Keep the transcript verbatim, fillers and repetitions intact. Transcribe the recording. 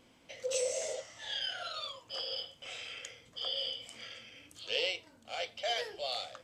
See? I can fly.